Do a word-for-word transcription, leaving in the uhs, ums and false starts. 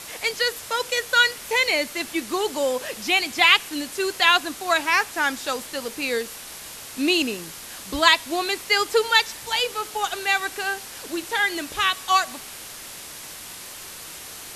and just focus on tennis. If you Google Janet Jackson, the two thousand four halftime show still appears. Meaning, black woman still too much flavor for America. We turn them pop art